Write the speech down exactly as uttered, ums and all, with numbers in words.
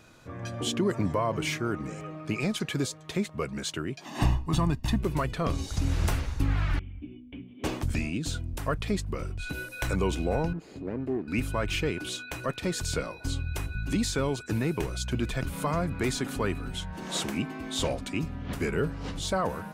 Stuart and Bob assured me the answer to this taste bud mystery was on the tip of my tongue. These are taste buds, and those long, slender, leaf-like shapes are taste cells. These cells enable us to detect five basic flavors: sweet, salty, bitter, sour,